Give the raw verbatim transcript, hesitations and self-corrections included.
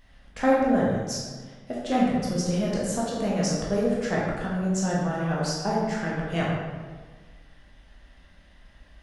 Try Millennials. If Jenkins was to hint at such a thing as a plate of tripe coming inside my house, I'd tripe him.